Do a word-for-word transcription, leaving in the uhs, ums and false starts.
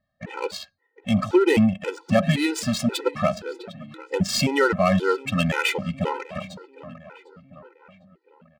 House, including as Deputy Assistant to the President and Senior Advisor to the National Economic Council.